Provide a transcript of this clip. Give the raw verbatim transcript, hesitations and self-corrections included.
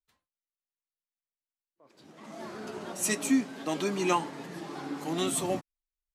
Sais-tu, dans deux mille ans, qu'on ne sauront